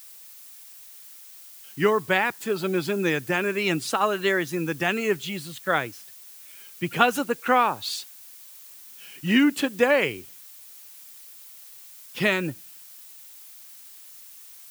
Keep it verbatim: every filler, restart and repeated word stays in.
Your baptism is in the identity and solidarity is in the identity of Jesus Christ. Because of the cross, you today can